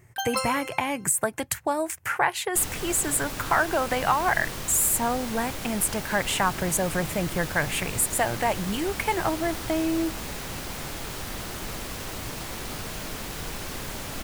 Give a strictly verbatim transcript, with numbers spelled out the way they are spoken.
They bag eggs like the twelve precious pieces of cargo they are. So let Instacart shoppers overthink your groceries so that you can overthink